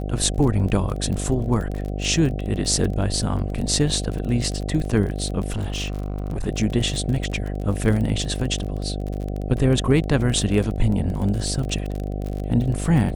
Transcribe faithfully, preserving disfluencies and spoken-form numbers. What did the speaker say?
of sporting dogs in full work should, it is said by some, consist of at least two-thirds of flesh, with a judicious mixture of farinaceous vegetables. But there is great diversity of opinion on this subject, and in France